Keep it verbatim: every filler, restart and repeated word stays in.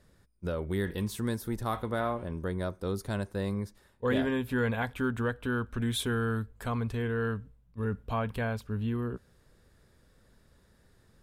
the weird instruments we talk about and bring up those kind of things. Or yeah. even if you're an actor, director, producer, commentator, or podcast reviewer.